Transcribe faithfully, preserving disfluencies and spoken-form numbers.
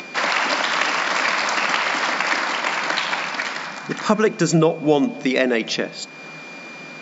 The public does not want the N H S